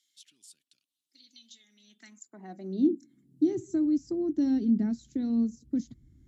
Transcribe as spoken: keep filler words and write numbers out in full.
industrial sector. Good evening, Jeremy. Thanks for having me. Yes, so we saw the industrials pushed